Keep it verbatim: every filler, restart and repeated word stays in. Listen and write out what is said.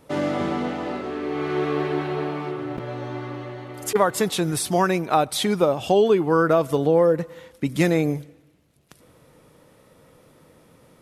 Let's give our attention this morning uh, to the holy word of the Lord, beginning